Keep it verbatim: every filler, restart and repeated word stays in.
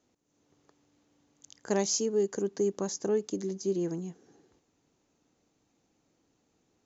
красивые крутые постройки для деревни